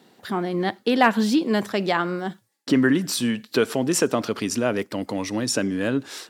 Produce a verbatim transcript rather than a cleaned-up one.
Après, on a une, élargi notre gamme. Kimberly, tu as fondé cette entreprise-là avec ton conjoint Samuel.